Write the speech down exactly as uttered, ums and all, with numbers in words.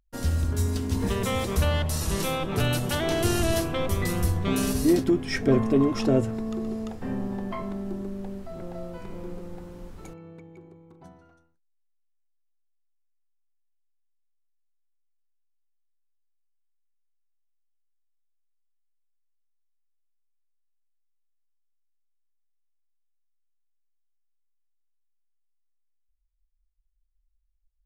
E é tudo, espero que tenham gostado.